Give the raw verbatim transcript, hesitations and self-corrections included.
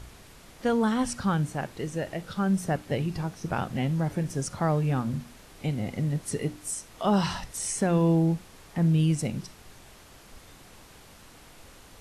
The last concept is a, a concept that he talks about and references Carl Jung in it, and it's it's oh, it's so amazing.